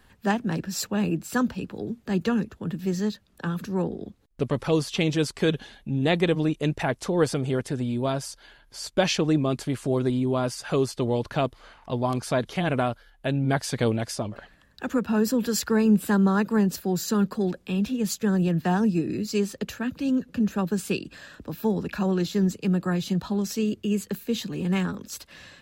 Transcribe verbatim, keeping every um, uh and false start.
That may persuade some people they don't want to visit after all. The proposed changes could negatively impact tourism here to the U S, especially months before the U S hosts the World Cup alongside Canada and Mexico next summer. A proposal to screen some migrants for so-called anti-Australian values is attracting controversy before the Coalition's immigration policy is officially announced.